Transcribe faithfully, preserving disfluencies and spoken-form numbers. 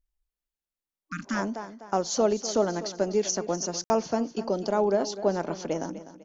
Per tant, els sòlids solen expandir-se quan s'escalfen i contraure's quan es refreden.